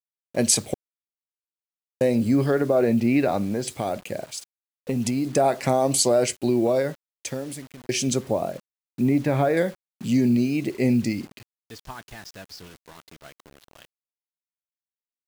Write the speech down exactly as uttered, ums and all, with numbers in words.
and support saying you heard about Indeed on this podcast. Indeed.com slash Blue Wire. Terms and conditions apply. Need to hire? You need Indeed. This podcast episode is brought to you by Coors Light.